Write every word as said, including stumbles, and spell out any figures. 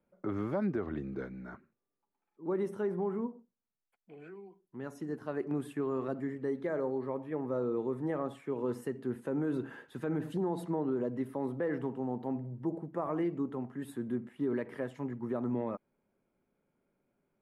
Van der Linden. Wally Strikes, bonjour. Bonjour. Merci d'être avec nous sur Radio Judaïka. Alors aujourd'hui, on va revenir sur cette fameuse, ce fameux financement de la défense belge dont on entend beaucoup parler, d'autant plus depuis la création du gouvernement